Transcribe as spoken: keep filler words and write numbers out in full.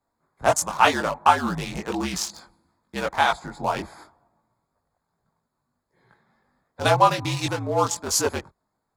That's the irony, at least in a pastor's life. And I want to be even more specific.